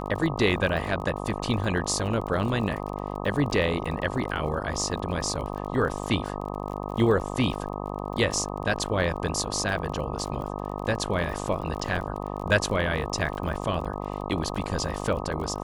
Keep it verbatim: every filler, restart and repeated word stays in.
Every day that I have that fifteen hundred sewn up around my neck, every day and every hour I said to myself, "You're a thief. You're a thief." Yes, that's why I've been so savage all this month. That's why I fought in the tavern. That's why I attacked my father. It was because I felt I was